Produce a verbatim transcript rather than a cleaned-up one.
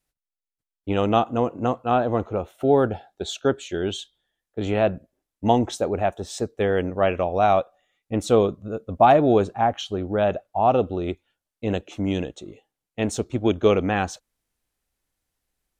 You know, not, no, not, not everyone could afford the scriptures because you had monks that would have to sit there and write it all out. And so the, the Bible was actually read audibly in a community. And so people would go to Mass.